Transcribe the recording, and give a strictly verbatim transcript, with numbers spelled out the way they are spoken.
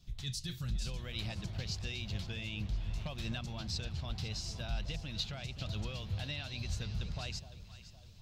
It's different. It already had the prestige of being probably the number one surf contest, uh, definitely in Australia, if not the world. And then I think it's the, the place